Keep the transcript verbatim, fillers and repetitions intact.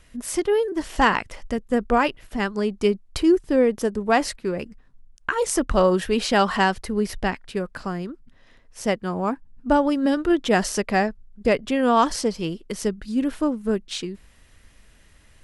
Considering the fact that the Bright family did two-thirds of the rescuing, I suppose we shall have to respect your claim, said Noah. But remember, Jessica, that generosity is a beautiful virtue.